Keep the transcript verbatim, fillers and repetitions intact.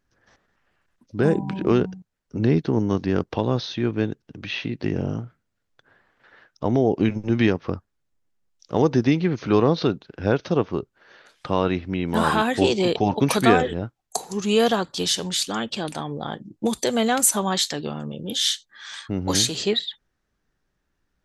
Ve o, Aa, neydi onun adı ya? Palacio ben bir şeydi ya. Ama o ünlü bir yapı. Ama dediğin gibi Floransa her tarafı tarih, ya mimari, her korku, yeri o korkunç bir yer kadar ya. koruyarak yaşamışlar ki adamlar. Muhtemelen savaş da görmemiş Hı o hı. şehir.